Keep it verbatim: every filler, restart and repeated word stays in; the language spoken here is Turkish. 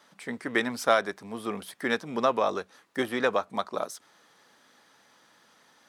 Çünkü benim saadetim, huzurum, sükunetim buna bağlı gözüyle bakmak lazım.